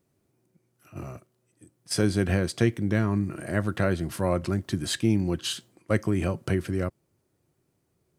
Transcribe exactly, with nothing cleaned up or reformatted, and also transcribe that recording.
Uh, it says it has taken down advertising fraud linked to the scheme, which likely helped pay for the op-